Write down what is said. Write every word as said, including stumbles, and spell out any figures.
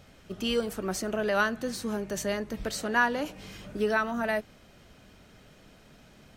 Información relevante en sus antecedentes personales, llegamos a la